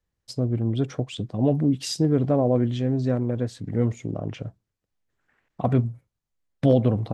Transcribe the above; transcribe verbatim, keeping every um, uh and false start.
Aslında birbirimize çok zıt. Ama bu ikisini birden alabileceğimiz yer neresi biliyor musun bence? Abi Bodrum